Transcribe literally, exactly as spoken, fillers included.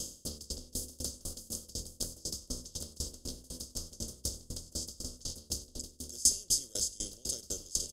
The C M C Rescue multi-purpose